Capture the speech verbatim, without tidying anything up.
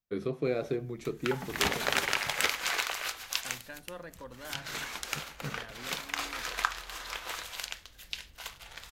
Eso fue hace mucho tiempo. Alcanzo a recordar que había